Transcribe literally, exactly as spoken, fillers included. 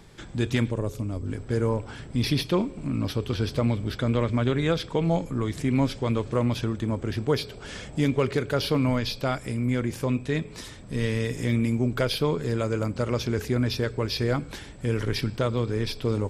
de tiempo razonable. Pero, insisto, nosotros estamos buscando las mayorías como lo hicimos cuando aprobamos el último presupuesto. Y, en cualquier caso, no está en mi horizonte, eh, en ningún caso, el adelantar las elecciones, sea cual sea el resultado de esto de lo